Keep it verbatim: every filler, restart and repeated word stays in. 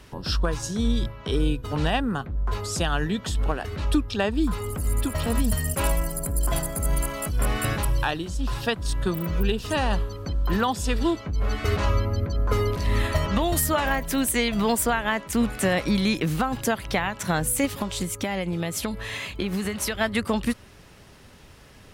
qu'on choisit et qu'on aime, c'est un luxe pour la, toute la vie, toute la vie. Allez-y, faites ce que vous voulez faire. Lancez-vous. Bonsoir à tous et bonsoir à toutes. Il est vingt heures quatre, c'est Francesca à l'animation et vous êtes sur Radio Campus.